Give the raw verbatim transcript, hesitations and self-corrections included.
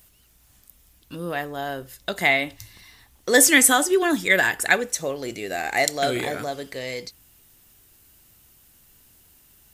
Ooh, I love. Okay. Listeners, tell us if you want to hear that, because I would totally do that. I love, oh, yeah. I love a good...